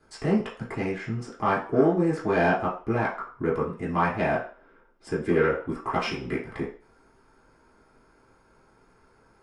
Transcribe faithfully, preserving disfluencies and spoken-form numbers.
"State occasions I always wear a black ribbon in my hair," said Vera with crushing dignity.